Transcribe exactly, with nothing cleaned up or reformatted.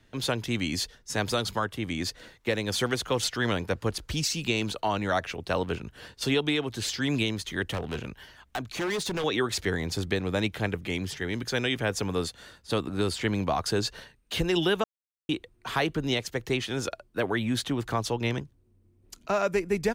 Samsung T Vs, Samsung Smart T Vs, getting a service called StreamLink that puts P C games on your actual television. So you'll be able to stream games to your television. I'm curious to know what your experience has been with any kind of game streaming, because I know you've had some of those so those streaming boxes. Can they live up to the hype and the expectations that we're used to with console gaming? Uh, they, they definitely